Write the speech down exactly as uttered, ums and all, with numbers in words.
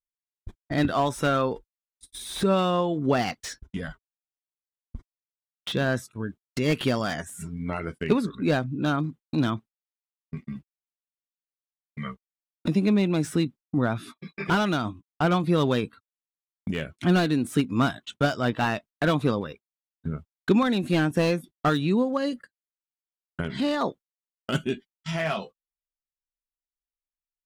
And also, so wet. Yeah. Just ridiculous. Not a thing. It was, yeah, no, no. Mm-hmm. No. I think it made my sleep rough. I don't know. I don't feel awake. Yeah. I know I didn't sleep much, but like I, I don't feel awake. Yeah. Good morning, fiancés. Are you awake? I'm... Help. Help.